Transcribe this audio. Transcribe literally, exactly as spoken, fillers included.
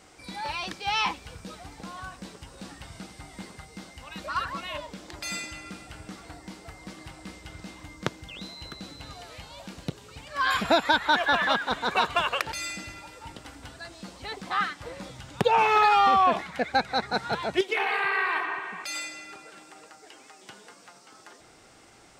いけー！